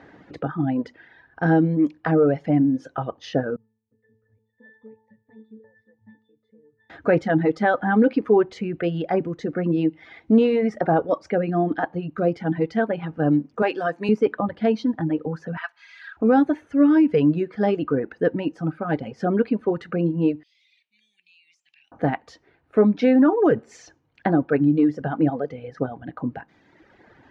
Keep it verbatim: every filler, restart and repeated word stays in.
behind um, Arrow F M's art show. Greytown Hotel. I'm looking forward to be able to bring you news about what's going on at the Greytown Hotel. They have um, great live music on occasion, and they also have a rather thriving ukulele group that meets on a Friday. So I'm looking forward to bringing you more news about that from June onwards. And I'll bring you news about my holiday as well when I come back.